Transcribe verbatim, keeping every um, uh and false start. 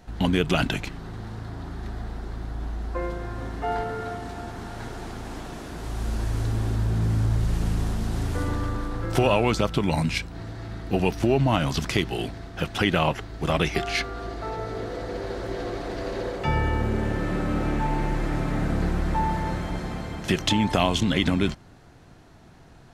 on the Atlantic. Four hours after launch, over four miles of cable have played out without a hitch. fifteen thousand eight hundred